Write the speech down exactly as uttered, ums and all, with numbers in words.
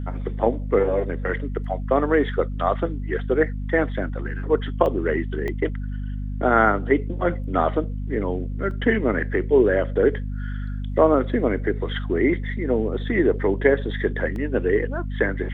And the pump, or ordinary person, the pump on him, he's got nothing yesterday, ten cents a litre, which is probably raised today again. Um, heating oil, nothing. You know, there are too many people left out. There are too many people squeezed. You know, I see the protest is continuing today, and that sends a